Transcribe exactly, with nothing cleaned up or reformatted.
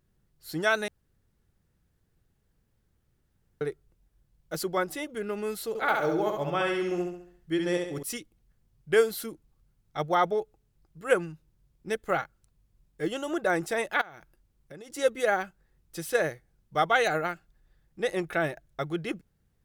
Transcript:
Sunyane. Asubɔnten binom nso a ɛwɔ ɔman yi mu bi ne Oti, Densu, Aboabo, Brem ne Pra. Eyinom da nkyɛn a anigye bea te sɛ Baba Yara ne Nkran Agudi